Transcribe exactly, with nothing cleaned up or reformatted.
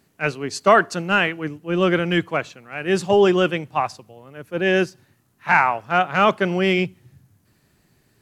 as we start tonight, we, we look at a new question, right? Is holy living possible? And if it is, how? How, how can we